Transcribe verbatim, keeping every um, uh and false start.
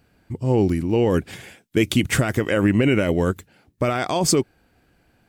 Holy Lord. They keep track of every minute I work, but I also